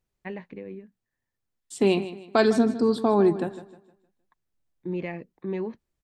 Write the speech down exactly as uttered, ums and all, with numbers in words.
las creo yo. Sí. ¿Cuáles son tus favoritas? Mira, me gusta.